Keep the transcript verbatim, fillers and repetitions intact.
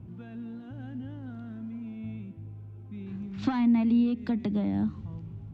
Finally ये cut गया।